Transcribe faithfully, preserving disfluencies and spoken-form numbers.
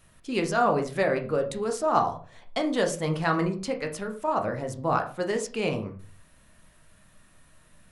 She is always very good to us all, and just think how many tickets her father has bought for this game.